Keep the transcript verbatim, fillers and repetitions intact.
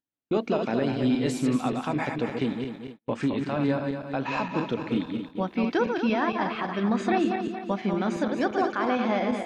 يطلق عليه اسم القمح التركي، وفي إيطاليا الحب التركي، وفي تركيا الحب المصري، وفي مصر يطلق عليها اسم